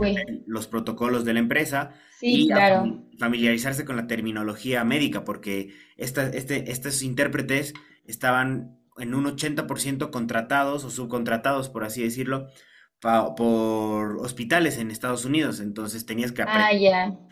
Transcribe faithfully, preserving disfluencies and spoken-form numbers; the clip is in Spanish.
pues, los protocolos de la empresa sí, y claro. familiarizarse con la terminología médica, porque esta, este, estos intérpretes estaban en un ochenta por ciento contratados o subcontratados, por así decirlo, pa, por hospitales en Estados Unidos, entonces tenías que aprender. Ah, ya.